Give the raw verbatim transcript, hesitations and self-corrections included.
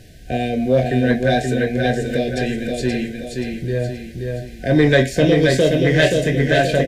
Um, walking right past it, I never thought to even see. Yeah, yeah. I mean, like some of us, we had to take a dash.